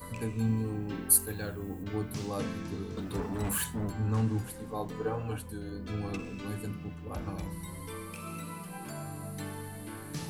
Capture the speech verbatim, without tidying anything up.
Darinho, se calhar, o, o outro lado de, de, de, não do festival de verão, mas de, de, uma, de um evento popular, não é?